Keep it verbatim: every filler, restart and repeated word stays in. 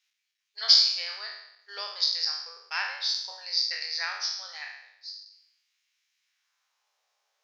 No s'hi veuen plomes desenvolupades com les de les aus modernes.